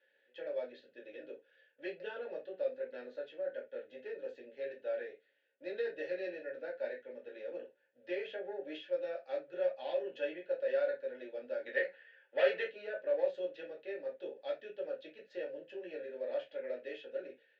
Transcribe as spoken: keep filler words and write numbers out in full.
ಹೆಚ್ಚಳವಾಗಿಸುತ್ತಿದೆ ಎಂದು ವಿಜ್ಞಾನ ಮತ್ತು ತಂತ್ರಜ್ಞಾನ ಸಚಿವ ಡಾಕ್ಟರ್ ಜಿತೇಂದ್ರ ಸಿಂಗ್ ಹೇಳಿದ್ದಾರೆ. ನಿನ್ನೆ ದೆಹಲಿಯಲ್ಲಿ ನಡೆದ ಕಾರ್ಯಕ್ರಮದಲ್ಲಿ ಅವರು ದೇಶವು ವಿಶ್ವದ ಅಗ್ರ ಆರು ಜೈವಿಕ ತಯಾರಕರಲ್ಲಿ ಒಂದಾಗಿದೆ, ವೈದ್ಯಕೀಯ ಪ್ರವಾಸೋದ್ಯಮಕ್ಕೆ ಮತ್ತು ಅತ್ಯುತ್ತಮ ಚಿಕಿತ್ಸೆಯ ಮುಂಚೂಣಿಯಲ್ಲಿರುವ ರಾಷ್ಟ್ರಗಳ ದೇಶದಲ್ಲಿ